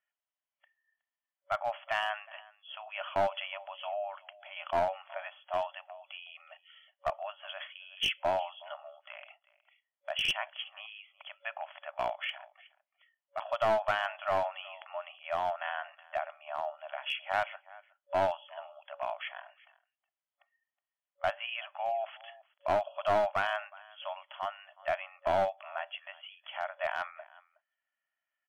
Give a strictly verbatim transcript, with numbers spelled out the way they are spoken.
و گفتند سوی خواجه بزرگ پیغام فرستاده بودیم و عذر خویش باز نموده و شک نیست که بگفته باشد و خداوند را نیز منهیانند در میان لشکر باز نموده باشند. وزیر گفت با خداوند سلطان در این باب مجلسی کرده ام